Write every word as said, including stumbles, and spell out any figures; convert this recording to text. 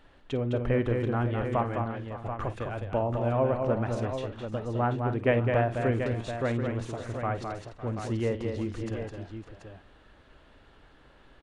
During the period of the nine-year famine, a prophet had borne the oracular message that the land would again bear fruit if a stranger was sacrificed once a year to Jupiter.